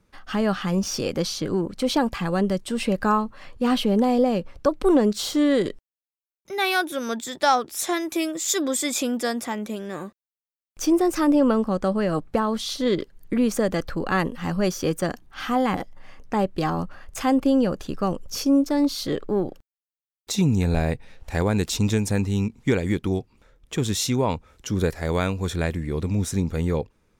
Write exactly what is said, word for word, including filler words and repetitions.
还有含血的食物，就像台湾的猪血糕、鸭血那一类都不能吃。那要怎么知道餐厅是不是清真餐厅呢？清真餐厅门口都会有标示，绿色的图案还会写着 Halal， 代表餐厅有提供清真食物。近年来，台湾的清真餐厅越来越多，就是希望住在台湾或是来旅游的穆斯林朋友